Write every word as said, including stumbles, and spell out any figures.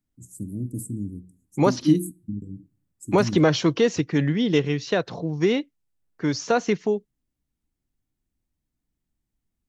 Ça n'a vraiment pas su nager. Moi, C'était ce qui, ouf, mais euh, c'est moi, ce qui dingue. m'a choqué, c'est que lui, il ait réussi à trouver que ça, c'est faux.